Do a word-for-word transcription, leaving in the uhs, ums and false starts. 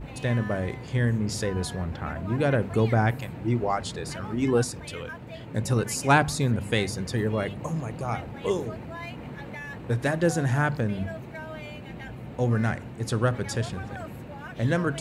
understand it by hearing me say this one time. You gotta go back and rewatch this and re-listen to it until it slaps you in the face, until you're like, oh my god, boom. That that doesn't happen overnight. It's a repetition thing. And number two,